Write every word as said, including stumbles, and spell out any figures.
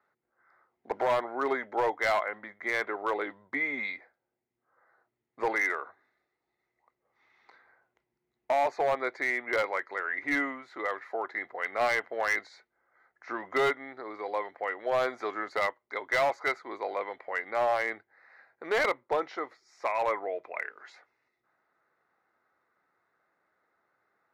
LeBron really broke out and began to really be the leader. Also on the team, you had like Larry Hughes, who averaged fourteen point nine points. Drew Gooden, who was eleven point one. Zydrunas Ilgauskas, who was eleven point nine. And they had a bunch of solid role players.